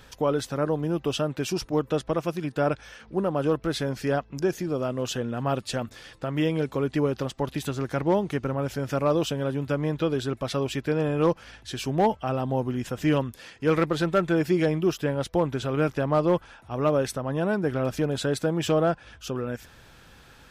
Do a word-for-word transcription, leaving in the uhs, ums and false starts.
los cuales cerraron minutos antes sus puertas para facilitar una mayor presencia de ciudadanos en la marcha. También el colectivo de transportistas del carbón, que permanecen cerrados en el ayuntamiento desde el pasado siete de enero, se sumó a la movilización. Y el representante de CIGA Industria en Aspontes, Alberto Amado, hablaba esta mañana en declaraciones a esta emisora sobre la necesidad